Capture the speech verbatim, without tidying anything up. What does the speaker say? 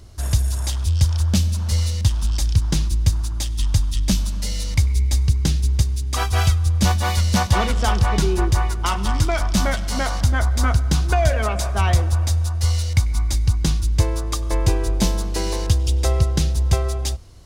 When it comes to the a mur- mur- mur- mur- mur- murderer style.